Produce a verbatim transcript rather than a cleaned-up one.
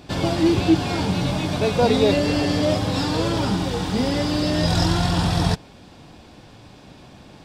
Victoria.